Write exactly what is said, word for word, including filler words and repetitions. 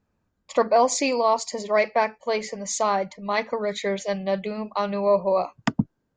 Trabelsi lost his right-back place in the side to Micah Richards and Nedum Onuoha.